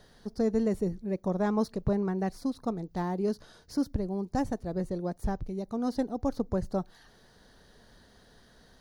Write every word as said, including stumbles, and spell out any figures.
Ustedes les recordamos que pueden mandar sus comentarios, sus preguntas a través del WhatsApp que ya conocen o por supuesto